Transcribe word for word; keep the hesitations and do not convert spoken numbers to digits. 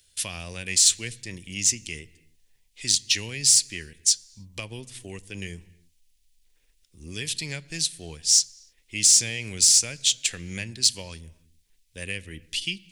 while at a swift and easy gait, his joyous spirits bubbled forth anew. Lifting up his voice, he sang with such tremendous volume that every peak